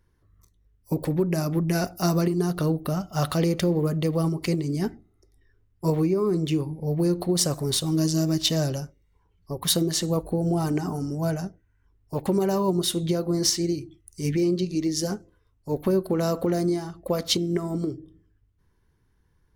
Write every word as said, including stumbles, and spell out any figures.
okubudaabuda abalina akawuka akaleeta obulwadde bwa mukenenya, obuyonjo obwekuusa ku nsonga z'abakyala, okusomesebwa kw'omwana omuwala, okumalawo omusujja gw'ensiri, ebyenjigiriza, okwekulaakulanya kwa kinnoomu.